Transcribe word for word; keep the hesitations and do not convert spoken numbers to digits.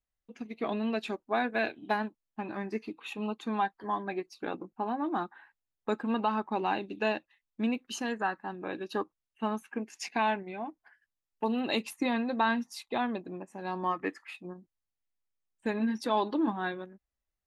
Tabii ki onun da çok var ve ben, hani, önceki kuşumla tüm vaktimi onunla geçiriyordum falan ama bakımı daha kolay. Bir de minik bir şey zaten, böyle, çok sana sıkıntı çıkarmıyor. Onun eksi yönünü ben hiç görmedim mesela muhabbet kuşunun. Senin hiç oldu mu hayvanın?